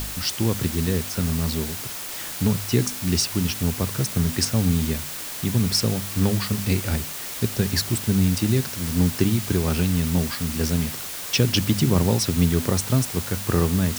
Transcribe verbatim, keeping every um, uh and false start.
что определяет цену на золото. Но текст для сегодняшнего подкаста написал не я. Его написала Notion эй ай. Это искусственный интеллект внутри приложения Notion для заметок. чат джи пи ти ворвался в медиапространство как прорывная